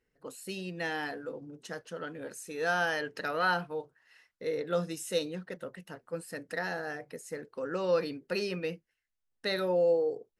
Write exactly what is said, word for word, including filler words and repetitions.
cocina, los muchachos de la universidad, el trabajo, eh, los diseños que tengo que estar concentrada, que si el color, imprime, pero